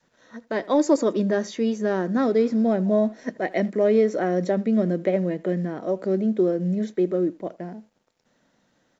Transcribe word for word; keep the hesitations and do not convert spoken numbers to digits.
like all sorts of industries lah nowadays more and more like employers are jumping on the bandwagon lah according to a newspaper report lah